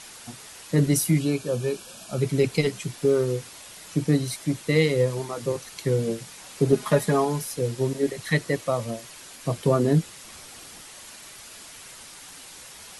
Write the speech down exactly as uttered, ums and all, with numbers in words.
Il y a des sujets avec, avec lesquels tu peux, tu peux discuter et on a d'autres que, que de préférence, euh, vaut mieux les traiter par, euh, par toi-même.